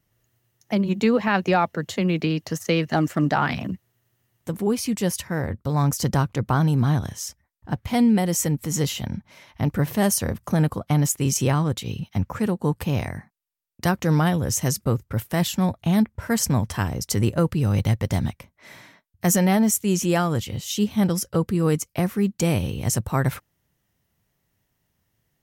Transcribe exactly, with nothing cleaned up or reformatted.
And you do have the opportunity to save them from dying. The voice you just heard belongs to Doctor Bonnie Milas, a Penn Medicine physician and professor of clinical anesthesiology and critical care. Doctor Milas has both professional and personal ties to the opioid epidemic. As an anesthesiologist, she handles opioids every day as a part of